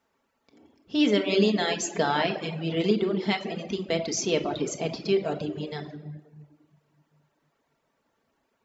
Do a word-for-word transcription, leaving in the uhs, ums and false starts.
He is a really nice guy, and we really don't have anything bad to say about his attitude or demeanor.